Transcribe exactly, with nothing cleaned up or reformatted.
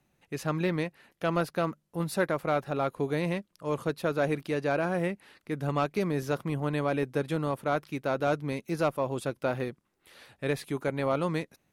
اس حملے میں کم از کم انسٹھ افراد ہلاک ہو گئے ہیں اور خدشہ ظاہر کیا جا رہا ہے کہ دھماکے میں زخمی ہونے والے درجنوں افراد کی تعداد میں اضافہ ہو سکتا ہے۔ ریسکیو کرنے والوں میں